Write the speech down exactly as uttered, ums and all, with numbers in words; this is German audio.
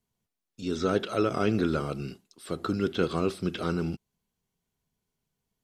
Ihr seid alle eingeladen, verkündete Ralf mit einem